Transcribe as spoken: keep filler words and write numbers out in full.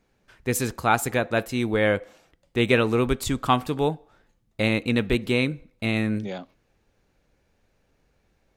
This is classic Atleti where they get a little bit too comfortable in a big game, and yeah.